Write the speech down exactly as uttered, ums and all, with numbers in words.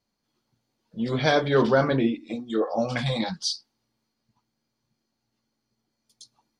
You have your remedy in your own hands.